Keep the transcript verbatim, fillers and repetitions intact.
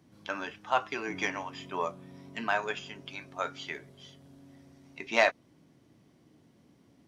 the most popular general store in my Western Theme Park series. If you have